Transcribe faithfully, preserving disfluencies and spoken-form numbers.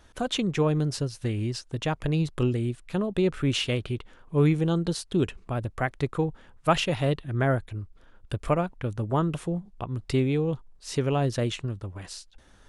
Such enjoyments as these, the Japanese believe, cannot be appreciated or even understood by the practical, rush-ahead American, the product of the wonderful but material civilization of the West.